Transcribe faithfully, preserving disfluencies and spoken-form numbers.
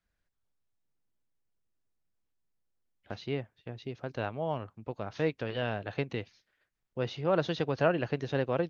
Así es, sí, así es, falta de amor, un poco de afecto, ya la gente, pues decís, hola, soy secuestrador y la gente sale corriendo.